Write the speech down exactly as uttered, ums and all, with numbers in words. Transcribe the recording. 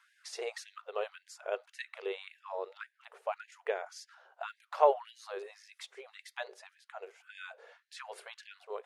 seeing some at the moment, um, particularly on liquefied natural gas. Um, coal also is extremely expensive. It's kind of uh, two or three times more